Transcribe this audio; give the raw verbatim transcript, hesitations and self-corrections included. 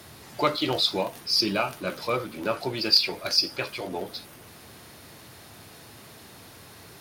Quoi qu'il en soit, c'est là la preuve d'une improvisation assez perturbante.